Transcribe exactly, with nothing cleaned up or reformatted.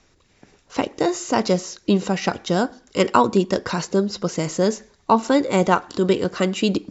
factors such as infrastructure and outdated customs processes often add up to make A country